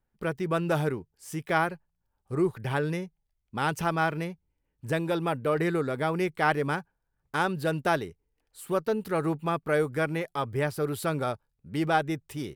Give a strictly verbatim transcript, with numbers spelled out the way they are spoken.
प्रतिबन्धहरू सिकार, रुख ढाल्ने, माछा मार्ने, जङ्गलमा डढेलो लगाउने कार्यमा आम जनताले स्वतन्त्र रूपमा प्रयोग गर्ने अभ्यासहरूसँग विवादित थिए।